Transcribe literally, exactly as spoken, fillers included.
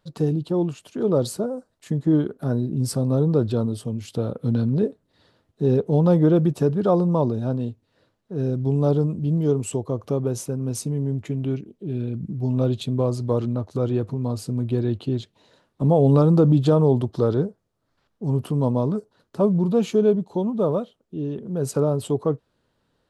tehlike oluşturuyorlarsa, çünkü hani insanların da canı sonuçta önemli. E, ona göre bir tedbir alınmalı. Yani e, bunların bilmiyorum sokakta beslenmesi mi mümkündür? E, bunlar için bazı barınaklar yapılması mı gerekir? Ama onların da bir can oldukları unutulmamalı. Tabii burada şöyle bir konu da var. E, mesela sokak